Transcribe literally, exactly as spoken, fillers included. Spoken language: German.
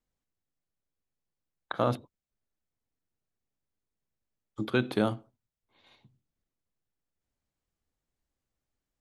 Krass. Zu dritt, ja.